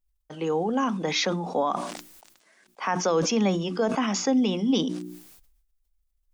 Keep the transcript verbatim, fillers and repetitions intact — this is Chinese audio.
流浪的生活。他走进了一个大森林里，